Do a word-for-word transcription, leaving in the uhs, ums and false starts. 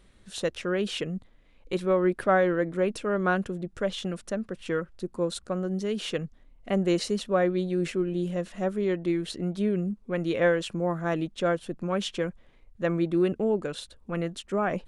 of saturation, it will require a greater amount of depression of temperature to cause condensation, and this is why we usually have heavier dews in June when the air is more highly charged with moisture than we do in August when it's dry.